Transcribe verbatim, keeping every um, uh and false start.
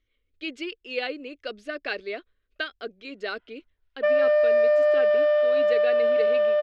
ਕੀ ਜੇ ਏ ਆਈ ਨੇ ਕਬਜ਼ਾ ਕਰ ਲਿਆ ਤਾਂ ਅੱਗੇ ਜਾ ਕੇ ਅਧਿਆਪਨ ਵਿੱਚ ਸਾਡੀ ਕੋਈ ਜਗ੍ਹਾ ਨਹੀਂ ਰਹੇਗੀ।